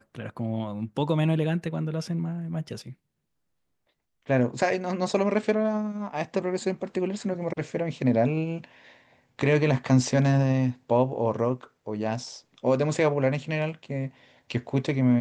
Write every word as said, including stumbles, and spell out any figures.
Claro, es como un poco menos elegante cuando lo hacen más, más chasis. Claro, o sea, no, no solo me refiero a, a esta progresión en particular, sino que me refiero en general. Creo que las canciones de pop o rock o jazz o de música popular en general que, que escucho, que me,